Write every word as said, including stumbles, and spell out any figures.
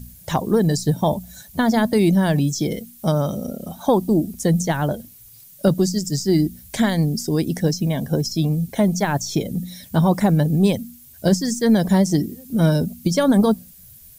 讨论的时候，大家对于它的理解呃厚度增加了，而不是只是看所谓一颗星两颗星，看价钱，然后看门面，而是真的开始呃比较能够